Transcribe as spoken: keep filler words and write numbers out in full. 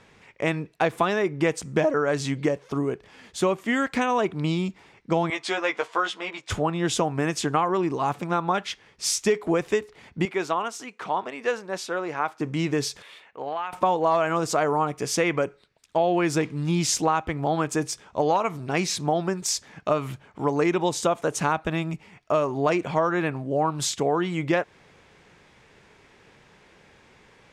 And I find that it gets better as you get through it. So if you're kind of like me going into it, like the first maybe twenty or so minutes, you're not really laughing that much, stick with it. Because honestly, comedy doesn't necessarily have to be this laugh out loud. I know it's ironic to say, but always like knee slapping moments. It's a lot of nice moments of relatable stuff that's happening, a lighthearted and warm story. You get